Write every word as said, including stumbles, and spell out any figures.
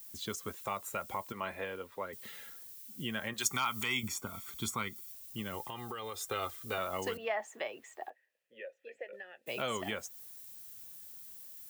It's just with thoughts that popped in my head of like, you know, and just not vague stuff, just like, you know, umbrella stuff that I would. So yes, vague stuff. Yes. You said stuff. Not vague oh, stuff. Oh, yes.